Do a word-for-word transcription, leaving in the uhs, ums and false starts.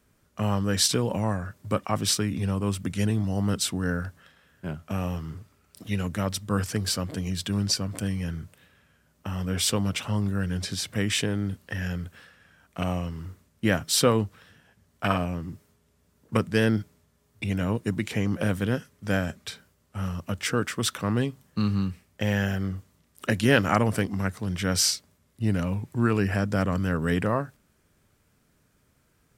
Um, they still are. But obviously, you know, those beginning moments where, yeah. um, you know, God's birthing something, he's doing something, and uh, there's so much hunger and anticipation. And, um, yeah, so, um, but then, you know, it became evident that uh, a church was coming. Mm-hmm. And again, I don't think Michael and Jess, you know, really had that on their radar.